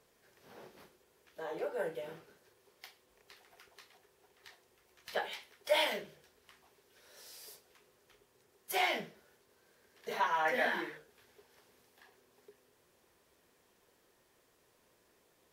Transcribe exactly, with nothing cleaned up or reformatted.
Nah, you're going down. Damn! Damn! Ah, I got you.